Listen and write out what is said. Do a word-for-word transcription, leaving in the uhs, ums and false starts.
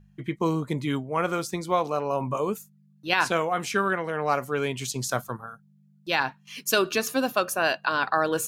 people who can do one of those things well, let alone both. Yeah. So I'm sure we're going to learn a lot of really interesting stuff from her. Yeah. So just for the folks that uh, are listening